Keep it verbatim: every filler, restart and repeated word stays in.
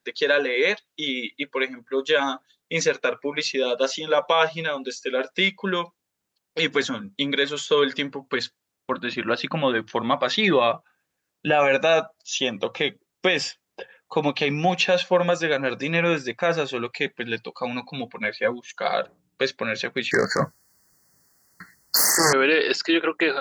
gente quiera leer y, y, por ejemplo, ya insertar publicidad así en la página donde esté el artículo. Y pues son ingresos todo el tiempo, pues, por decirlo así, como de forma pasiva. La verdad, siento que, pues, como que hay muchas formas de ganar dinero desde casa, solo que pues le toca a uno como ponerse a buscar, pues ponerse a juicioso. Es que yo creo que